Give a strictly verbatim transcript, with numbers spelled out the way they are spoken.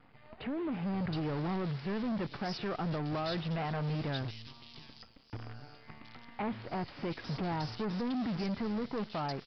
Turn the hand wheel while observing the pressure on the large manometer. S F six gas will then begin to liquefy